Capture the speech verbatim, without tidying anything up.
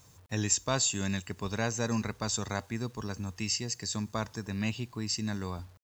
el espacio en el que podrás dar un repaso rápido por las noticias que son parte de México y Sinaloa.